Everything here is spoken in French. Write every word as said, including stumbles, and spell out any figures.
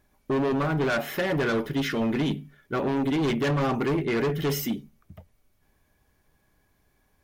Au moment de la fin de l'Autriche-Hongrie, la Hongrie est démembrée et rétrécie.